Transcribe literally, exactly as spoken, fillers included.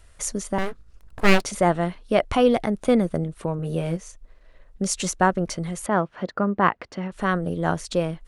Miss was there, quiet as ever, yet paler and thinner than in former years. Mistress Babington herself had gone back to her family last year